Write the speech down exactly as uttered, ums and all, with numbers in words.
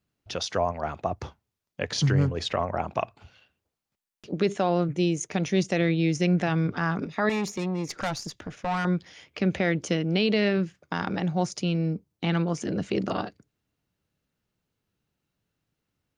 a strong ramp up, extremely mm-hmm. strong ramp up. With all of these countries that are using them, um, how are you seeing these crosses perform compared to native um, and Holstein animals in the feedlot?